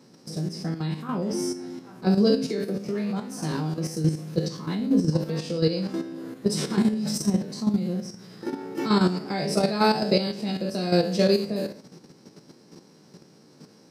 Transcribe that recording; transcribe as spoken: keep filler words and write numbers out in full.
from my house. I've lived here for three months now, and this is the time. This is officially the time you decided to tell me this. Um, all right, so I got a Bandcamp. It's a Joey Cook